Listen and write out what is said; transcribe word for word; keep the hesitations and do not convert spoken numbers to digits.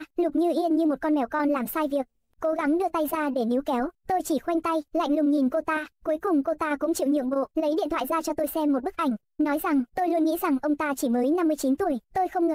Lục Như Yên như một con mèo con làm sai việc, cố gắng đưa tay ra để níu kéo. Tôi chỉ khoanh tay, lạnh lùng nhìn cô ta. Cuối cùng cô ta cũng chịu nhượng bộ, lấy điện thoại ra cho tôi xem một bức ảnh, nói rằng tôi luôn nghĩ rằng ông ta chỉ mới năm mươi chín tuổi. Tôi không ngờ